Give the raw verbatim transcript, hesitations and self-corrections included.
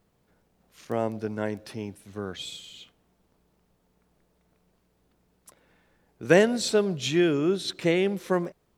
from the nineteenth verse. Then some Jews came from